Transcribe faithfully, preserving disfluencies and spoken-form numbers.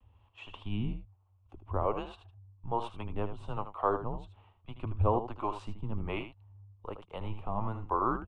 Should he, the proudest, most magnificent of cardinals, be compelled to go seeking a mate like any common bird?